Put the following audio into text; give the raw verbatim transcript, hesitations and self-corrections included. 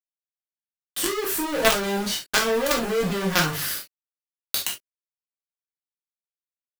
two full orange and one wey dey half.